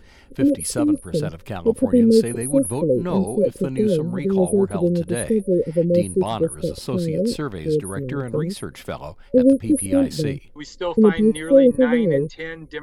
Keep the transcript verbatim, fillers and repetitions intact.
fifty-seven percent of Californians say they would vote no if the Newsom recall were held today. Dean Bonner is Associate Surveys Director and Research Fellow at the P P I C. We still find nearly nine in ten